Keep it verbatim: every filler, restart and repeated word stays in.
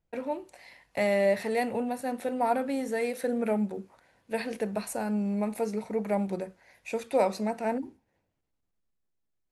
غيرهم. آه خلينا نقول مثلا فيلم عربي زي فيلم رامبو، رحلة البحث عن منفذ لخروج رامبو ده. شفته او سمعت عنه؟